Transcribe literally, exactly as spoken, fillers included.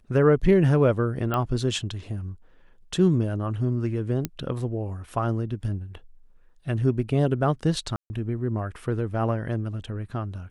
There appeared, however, in opposition to him, two men on whom the event of the war finally depended, and who began about this time to be remarked for their valor and military conduct.